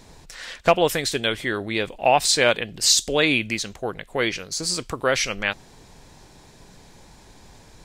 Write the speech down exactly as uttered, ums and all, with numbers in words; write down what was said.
A couple of things to note here. We have offset and displayed these important equations. This is a progression of math.